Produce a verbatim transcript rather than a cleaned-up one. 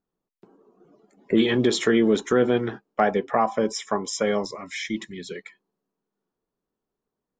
The industry was driven by the profits from sales of sheet music.